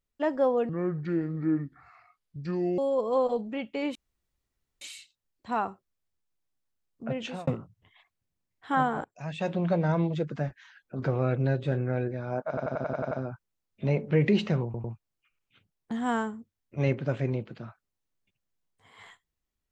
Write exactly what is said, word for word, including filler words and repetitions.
Governor general जो British था। British, अच्छा। हाँ। हाँ शायद उनका नाम मुझे पता है, गवर्नर जनरल यार, अ, नहीं ब्रिटिश थे वो। हाँ, नहीं पता, फिर नहीं पता।